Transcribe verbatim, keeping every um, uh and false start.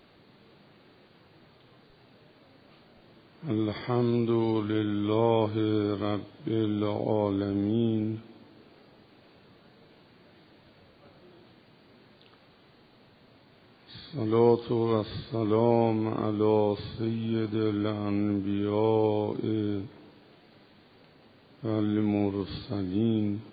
الحمد لله رب العالمين الصلاة والسلام على سيد الأنبياء والمرسلين